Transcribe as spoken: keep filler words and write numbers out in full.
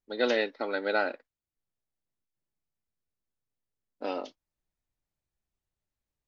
มันก็เลยทำอะไรไม่ได้อ่า